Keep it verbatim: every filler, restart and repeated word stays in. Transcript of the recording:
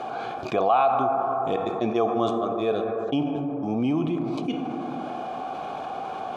telado, é, defender algumas bandeiras simples, humilde e